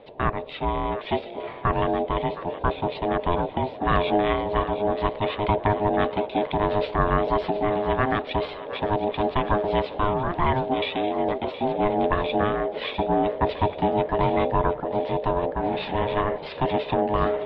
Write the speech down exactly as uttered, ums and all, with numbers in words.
Wszystkich parlamentarzystów, posłów, senatorów jest ważne zarówno w zakresie problematyki, która została zasygnalizowana przez przewodniczącego zespołu, ale również jest niezmiernie ważna, szczególnie w perspektywie kolejnego roku budżetowego. Myślę, że z korzyścią dla